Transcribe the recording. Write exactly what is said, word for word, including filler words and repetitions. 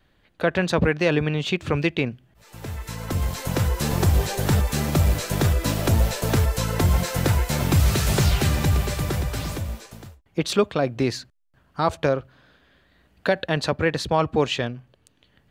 Cut and separate the aluminum sheet from the tin. It's look like this. After, cut and separate a small portion.